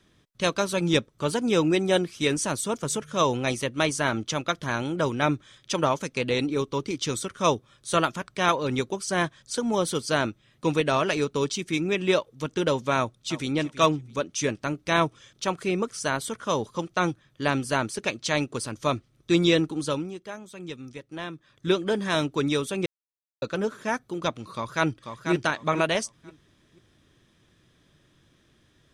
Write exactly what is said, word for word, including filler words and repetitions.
Theo các doanh nghiệp, có rất nhiều nguyên nhân khiến sản xuất và xuất khẩu ngành dệt may giảm trong các tháng đầu năm, trong đó phải kể đến yếu tố thị trường xuất khẩu, do lạm phát cao ở nhiều quốc gia, sức mua sụt giảm, cùng với đó là yếu tố chi phí nguyên liệu, vật tư đầu vào, chi phí nhân công, vận chuyển tăng cao, trong khi mức giá xuất khẩu không tăng, làm giảm sức cạnh tranh của sản phẩm. Tuy nhiên, cũng giống như các doanh nghiệp Việt Nam, lượng đơn hàng của nhiều doanh nghiệp ở các nước khác cũng gặp khó khăn, khó khăn như tại Bangladesh.